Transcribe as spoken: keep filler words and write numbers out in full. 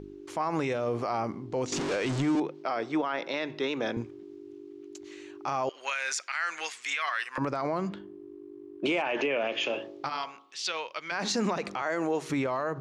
fondly of um, both uh, U, uh, U I and Damon uh, was Iron Wolf V R. You remember that one? Yeah, I do, actually. Um, so imagine like Iron Wolf V R,